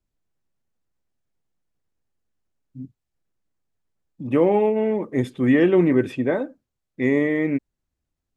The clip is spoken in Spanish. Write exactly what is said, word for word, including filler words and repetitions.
Yo estudié en la universidad en